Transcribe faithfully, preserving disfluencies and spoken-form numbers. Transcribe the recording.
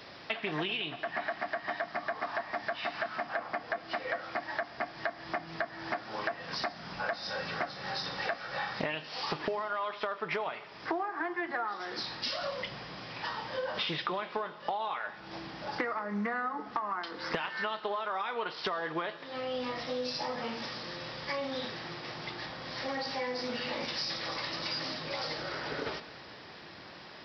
Might be leading. And it's a four hundred dollar start for Joy. four hundred dollars. She's going for an R. There are no R's. That's not the letter I would have started with. Marina, please tell her. I need four thousand francs.